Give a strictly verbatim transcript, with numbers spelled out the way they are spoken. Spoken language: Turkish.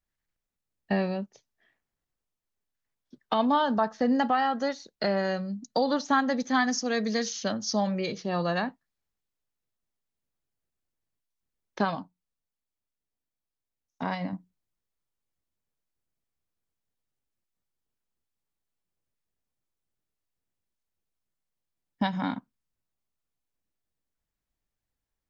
Evet. Ama bak seninle bayağıdır e, olur sen de bir tane sorabilirsin son bir şey olarak. Tamam. Aynen. Hı hı.